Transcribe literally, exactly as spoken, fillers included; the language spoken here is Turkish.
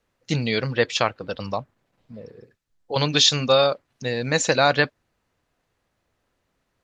dinliyorum rap şarkılarından. Ee, Onun dışında e, mesela rap